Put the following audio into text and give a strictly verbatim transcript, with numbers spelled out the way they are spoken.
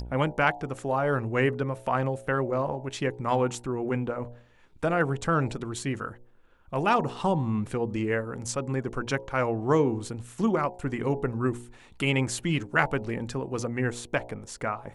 I went back to the flyer and waved him a final farewell, which he acknowledged through a window. Then I returned to the receiver. A loud hum filled the air, and suddenly the projectile rose and flew out through the open roof, gaining speed rapidly until it was a mere speck in the sky.